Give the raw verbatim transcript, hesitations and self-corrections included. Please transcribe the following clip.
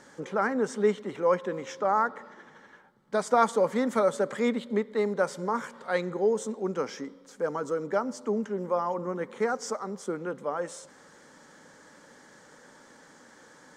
Ein kleines Licht, ich leuchte nicht stark. Das darfst du auf jeden Fall aus der Predigt mitnehmen, das macht einen großen Unterschied. Wer mal so im ganz Dunkeln war und nur eine Kerze anzündet, weiß,